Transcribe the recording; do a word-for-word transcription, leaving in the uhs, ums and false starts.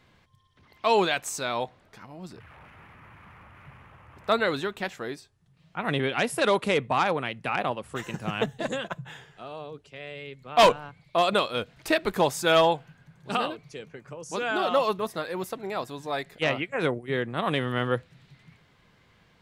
Oh, that's Cell. God, what was it? Thunder, it was your catchphrase. I don't even. I said okay, bye when I died all the freaking time. Okay, bye. Oh, oh uh, no, uh, typical Cell. Oh, typical Cell. No, no, no, it's not. It was something else. It was like. Yeah, uh, you guys are weird, and I don't even remember.